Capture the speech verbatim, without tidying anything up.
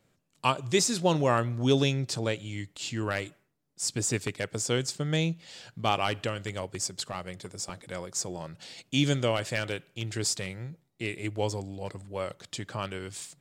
uh, this is one where I'm willing to let you curate specific episodes for me, but I don't think I'll be subscribing to the Psychedelic Salon. Even though I found it interesting, it, it was a lot of work to kind of